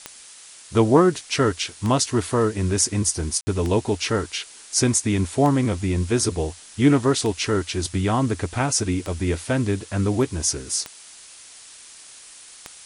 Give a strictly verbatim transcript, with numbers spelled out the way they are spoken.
The word church must refer in this instance to the local church, since the informing of the invisible, universal church is beyond the capacity of the offended and the witnesses.